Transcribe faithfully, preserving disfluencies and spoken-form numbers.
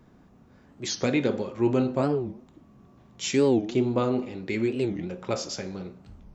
We studied about Ruben Pang Cheo Kim Ban and David Lim in The class assignment